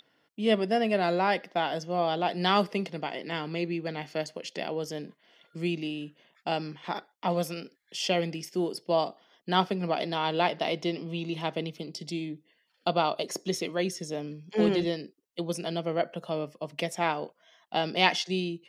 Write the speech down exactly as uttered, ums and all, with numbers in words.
Yeah, but then again, I like that as well. I like now thinking about it now. Maybe when I first watched it, I wasn't really um ha- I wasn't sharing these thoughts, but now thinking about it now, I like that it didn't really have anything to do about explicit racism, or Mm. didn't it wasn't another replica of, of Get Out. Um, it actually